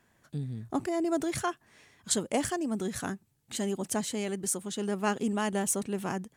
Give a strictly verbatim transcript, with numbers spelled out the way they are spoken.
אוקיי, אני מדריכה. עכשיו, איך אני מדריכה? כשאני רוצה שילד בסופו של דבר ילמד לעשות לבד.